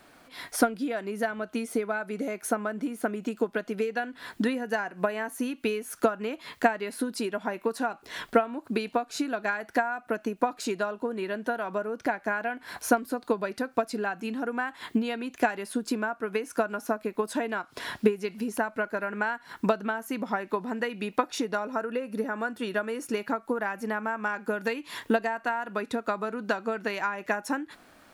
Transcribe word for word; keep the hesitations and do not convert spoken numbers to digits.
संघीय निजामती सेवा विधेयक सम्बन्धी समितिको प्रतिवेदन दुई हजार बयासी पेश गर्ने कार्यसूची रहेको छ। प्रमुख विपक्षी लगायतका प्रतिपक्षी दलको निरन्तर अवरोधका कारण संसदको बैठक पछिल्ला दिनहरूमा नियमित कार्यसूचीमा प्रवेश गर्न सकेको छैन। बेजेट भिसा प्रकरणमा बदमाशी भएको भन्दै विपक्षी दलहरूले गृहमन्त्री रमेश लेखकको राजीनामा माग गर्दै लगातार बैठक अवरुद्ध गर्दै आएका छन्।